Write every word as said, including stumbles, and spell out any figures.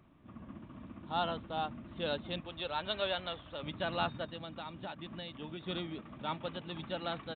हा रस्ता शेणपुंजी रांजणगाव यांना विचारला असता ते म्हणतात आमच्या हद्दीत नाही. जोगेश्वरी ग्रामपंचायतला विचारला असता